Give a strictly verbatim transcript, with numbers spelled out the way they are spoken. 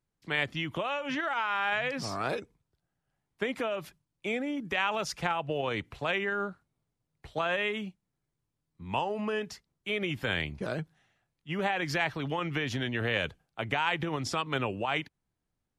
Matthew, close your eyes. All right. Think of any Dallas Cowboy player, play, moment, anything. Okay. You had exactly one vision in your head. A guy doing something in a white